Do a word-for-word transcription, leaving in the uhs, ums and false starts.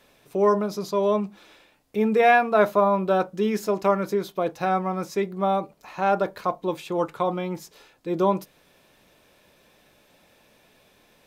performance and so on. In the end, I found that these alternatives by Tamron and Sigma had a couple of shortcomings. They don't